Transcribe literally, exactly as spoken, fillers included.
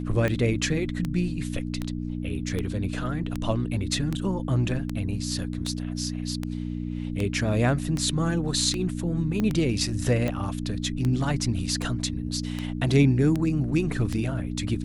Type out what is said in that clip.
provided a trade could be effected, a trade of any kind, upon any terms, or under any circumstances. A triumphant smile was seen for many days thereafter to enlighten his countenance, and a knowing wink of the eye to give